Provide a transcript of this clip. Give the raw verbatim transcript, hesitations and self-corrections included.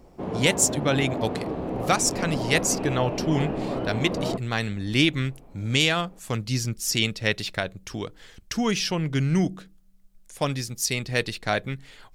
Jetzt überlegen, okay, was kann ich jetzt genau tun, damit ich in meinem Leben mehr von diesen zehn Tätigkeiten tue? Tue ich schon genug von diesen zehn Tätigkeiten,